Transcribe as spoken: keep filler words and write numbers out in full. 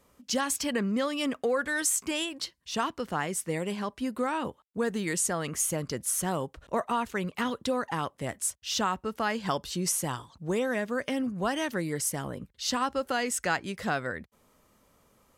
Just hit a million orders stage? Shopify's there to help you grow. Whether you're selling scented soap or offering outdoor outfits, Shopify helps you sell. Wherever and whatever you're selling, Shopify's got you covered.